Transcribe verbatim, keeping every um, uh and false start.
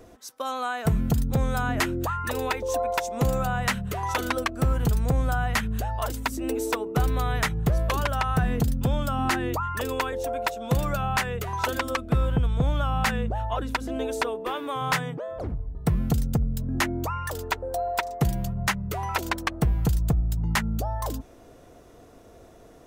Spotlight, uh, moonlight, uh, nigga, why you trippin', get your Mariah. Tryna look good in the moonlight. All these pussy niggas so bad, man. Spotlight, moonlight, nigga, why you trippin', get your Mariah. Tryna look good in the moonlight. All these pussy niggas so bad, man.